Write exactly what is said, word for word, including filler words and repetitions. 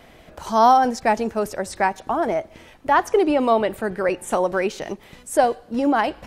paw on the scratching post or scratch on it, that's going to be a moment for great celebration. So you might